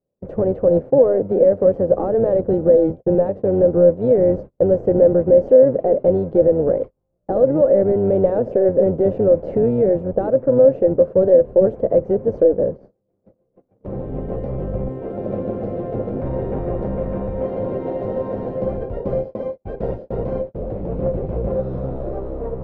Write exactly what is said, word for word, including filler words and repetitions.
twenty twenty-four, the Air Force has automatically raised the maximum number of years enlisted members may serve at any given rank. Eligible airmen may now serve an additional two years without a promotion before they are forced to exit the service.